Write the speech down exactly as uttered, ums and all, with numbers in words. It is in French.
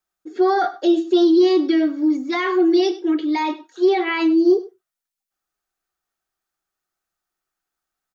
faut essayer de vous armer contre la tyrannie.